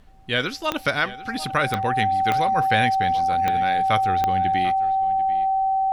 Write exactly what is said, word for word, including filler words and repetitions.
Yeah, there's a lot of. Fa- I'm yeah, pretty surprised on Board Game Geek. There's a lot more fan expansions on here than I thought there was going to be.